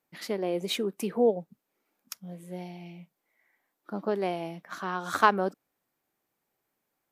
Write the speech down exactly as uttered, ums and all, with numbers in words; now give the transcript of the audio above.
של איזשהו טיהור. אז קודם כל ככה הערכה מאוד